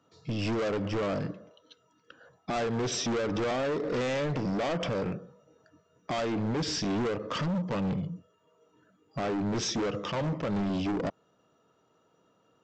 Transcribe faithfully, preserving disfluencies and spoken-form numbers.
your joy. I miss your joy and laughter. I miss your company. I miss your company. You are